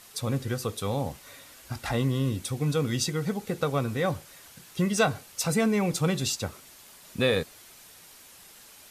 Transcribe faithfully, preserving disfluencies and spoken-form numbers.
전해드렸었죠. 아, 다행히 조금 전 의식을 회복했다고 하는데요. 김 기자, 자세한 내용 전해주시죠. 네.